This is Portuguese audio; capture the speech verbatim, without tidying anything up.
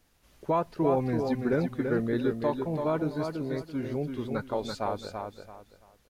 Quatro homens de branco e vermelho tocam vários instrumentos juntos na calçada.